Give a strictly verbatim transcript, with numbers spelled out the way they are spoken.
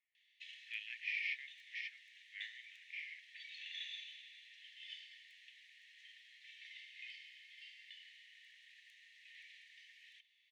like shampoo shampoo very much.